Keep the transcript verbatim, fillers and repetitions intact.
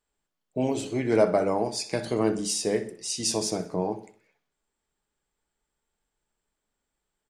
onze rue de la Balance, quatre-vingt-dix-sept, six cent cinquante,